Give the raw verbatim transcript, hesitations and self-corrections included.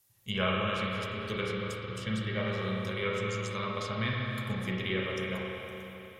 Hi ha algunes infraestructures i construccions lligades als anteriors usos de l'embassament que convindria retirar.